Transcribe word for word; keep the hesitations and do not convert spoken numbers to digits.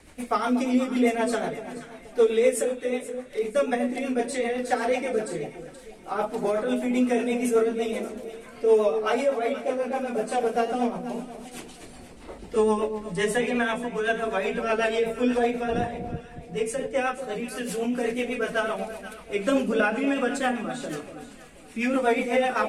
काम के लिए भी लेना चाह रहे हैं तो ले सकते हैं। एकदम बेहतरीन बच्चे हैं, चारे के बच्चे हैं, आपको बॉटल फीडिंग करने की जरूरत नहीं है। तो आइए व्हाइट कलर का मैं बच्चा बताता हूँ आपको। तो जैसा कि मैं आपको बोला था व्हाइट वाला, ये फुल व्हाइट वाला है, देख सकते हैं आप, करीब से जूम करके भी बता रहा हूँ, एकदम गुलाबी में बच्चा है माशाल्लाह, प्योर व्हाइट है। आप